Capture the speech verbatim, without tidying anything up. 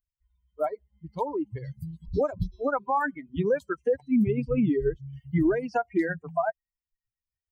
right? You're totally fair. What a what a bargain! You live for fifty measly years. You raise up here for five.